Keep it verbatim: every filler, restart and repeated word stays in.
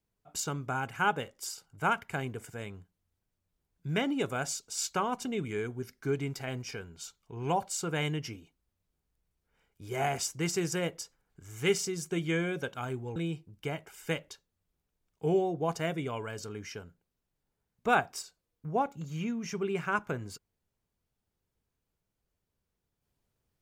some bad habits, that kind of thing. Many of us start a new year with good intentions, lots of energy. Yes, this is it. This is the year that I will get fit. Or whatever your resolution. But what usually happens?